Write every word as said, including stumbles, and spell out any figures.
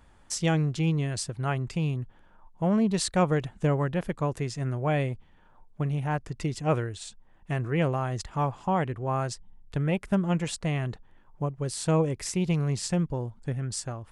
This young genius of nineteen only discovered there were difficulties in the way when he had to teach others, and realized how hard it was to make them understand what was so exceedingly simple to himself.